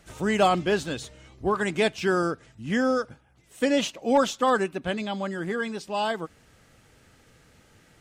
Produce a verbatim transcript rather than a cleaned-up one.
Freed on Business. We're going to get your year finished or started, depending on when you're hearing this live. Or